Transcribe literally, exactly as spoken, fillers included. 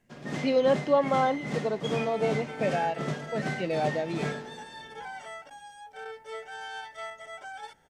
Si uno actúa mal, yo creo que uno no debe esperar pues que le vaya bien.